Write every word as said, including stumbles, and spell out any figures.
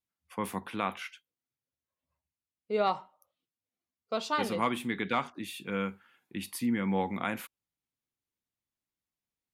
voll verklatscht. Ja, wahrscheinlich. Deshalb habe ich mir gedacht, ich, äh, ich ziehe mir morgen einfach